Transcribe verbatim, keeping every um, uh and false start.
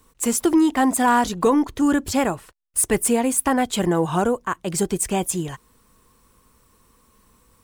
Cestovní kancelář Gong Tour Přerov. Specialista na Černou Horu a exotické cíle.